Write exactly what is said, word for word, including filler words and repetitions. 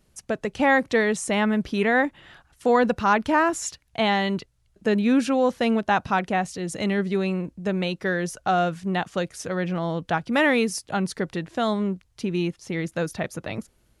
But the characters, Sam and Peter, for the podcast, and the usual thing with that podcast is interviewing the makers of Netflix original documentaries, unscripted film, T V series, those types of things.